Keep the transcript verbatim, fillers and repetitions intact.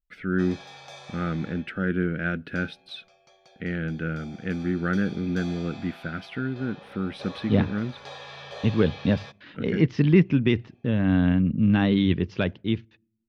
through um, and try to add tests and um, and rerun it, and then will it be faster that for subsequent yeah. runs? It will, yes. Okay. It's a little bit uh, naive. It's like if